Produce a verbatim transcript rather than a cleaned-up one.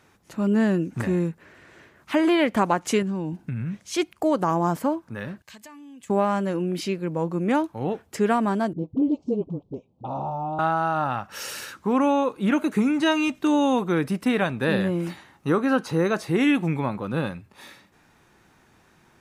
저는 네. 그 할 일을 다 마친 후 음. 씻고 나와서 네. 가장 좋아하는 음식을 먹으며 오. 드라마나 넷플릭스를 볼 때. 아, 그로 이렇게 굉장히 또 그 디테일한데 네. 여기서 제가 제일 궁금한 거는